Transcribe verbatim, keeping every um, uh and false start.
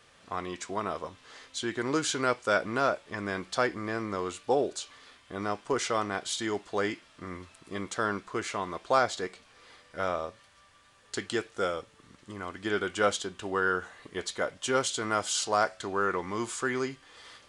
on each one of them. So you can loosen up that nut and then tighten in those bolts, and they'll push on that steel plate and in turn push on the plastic uh, to get the you know to get it adjusted to where it's got just enough slack to where it'll move freely,